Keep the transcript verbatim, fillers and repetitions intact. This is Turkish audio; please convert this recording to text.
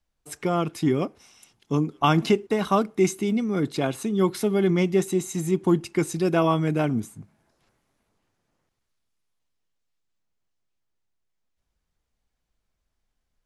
baskı artıyor. On- Ankette halk desteğini mi ölçersin yoksa böyle medya sessizliği politikasıyla devam eder misin?